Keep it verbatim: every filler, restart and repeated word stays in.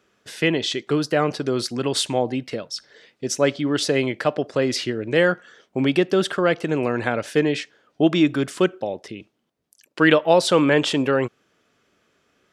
finish. It goes down to those little small details. It's like you were saying, a couple plays here and there. When we get those corrected and learn how to finish, we'll be a good football team. Breida also mentioned during